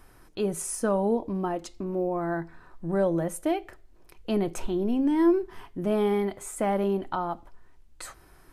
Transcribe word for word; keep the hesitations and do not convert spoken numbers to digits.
is so much more realistic in attaining them than setting up